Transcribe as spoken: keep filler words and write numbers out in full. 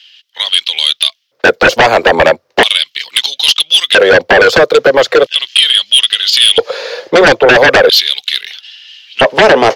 ravintoloita. Että olisi vähän tämmöinen parempi. Niin kuin, koska burgeri on paljon. Sä oot Ripe myös kirjoittanut kirjan Burgerin sielu. Milloin tulee Hodarin sielukirja? No varmaan